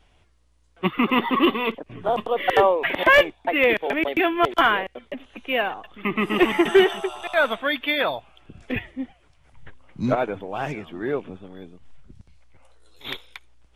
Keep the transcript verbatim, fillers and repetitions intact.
It's not about hey, dude, I mean, come on. It's a kill. Yeah, it's a free kill. God, this lag is real for some reason.